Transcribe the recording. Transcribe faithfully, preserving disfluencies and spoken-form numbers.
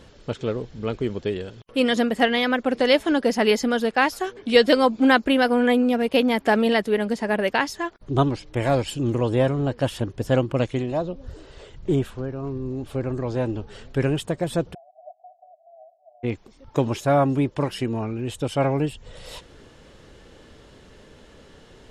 Más claro, blanco y en botella. Y nos empezaron a llamar por teléfono que saliésemos de casa. Yo tengo una prima con una niña pequeña, también la tuvieron que sacar de casa. Vamos, pegados, rodearon la casa, empezaron por aquel lado y fueron, fueron rodeando. Pero en esta casa, eh, como estaba muy próximo a estos árboles,